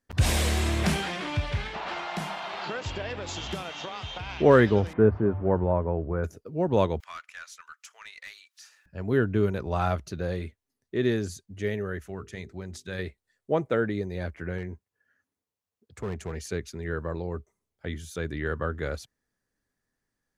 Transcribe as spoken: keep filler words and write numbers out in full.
Chris Davis is going to drop back. War Eagle, this is Warblogle with Warblogle podcast number twenty-eight, and we are doing it live today. It is January fourteenth, Wednesday, one thirty in the afternoon, twenty twenty-six in the year of our Lord. I used to say the year of our Gus.